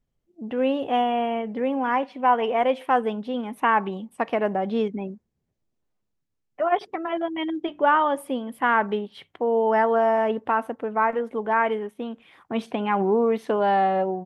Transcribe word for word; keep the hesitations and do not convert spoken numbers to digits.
Dream, é, Dreamlight Valley era de fazendinha, sabe? Só que era da Disney. Eu acho que é mais ou menos igual, assim, sabe? Tipo, ela e passa por vários lugares, assim, onde tem a Úrsula,